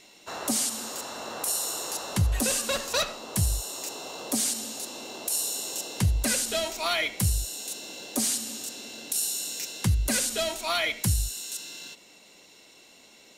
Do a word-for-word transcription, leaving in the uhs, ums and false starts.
Don't fight! Don't fight!